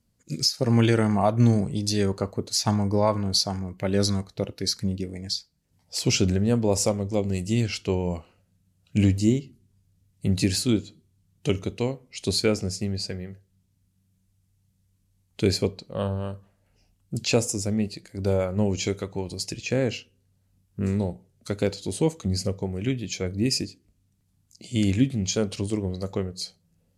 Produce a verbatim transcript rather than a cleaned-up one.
Сформулируем одну идею, какую-то самую главную, самую полезную, которую ты из книги вынес. Слушай, для меня была самая главная идея, что людей интересует только то, что связано с ними самими. То есть вот часто заметьте, когда нового человека какого-то встречаешь, ну, какая-то тусовка, незнакомые люди, человек десять, и люди начинают друг с другом знакомиться.